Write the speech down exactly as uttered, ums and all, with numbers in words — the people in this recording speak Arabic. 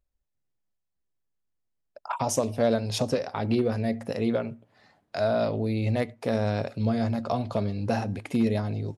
حصل فعلا شاطئ عجيبة هناك تقريبا. آه وهناك آه المياه هناك أنقى من دهب بكتير يعني.